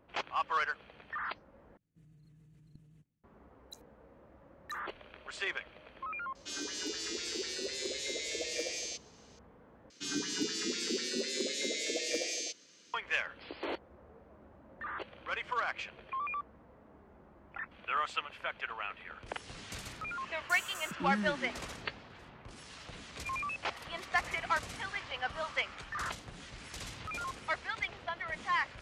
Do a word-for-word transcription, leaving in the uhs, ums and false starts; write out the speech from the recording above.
Operator. Receiving. Going there. Ready for action. There are some infected around here. They're breaking into our building. The infected are pillaging a building. Our building is under attack.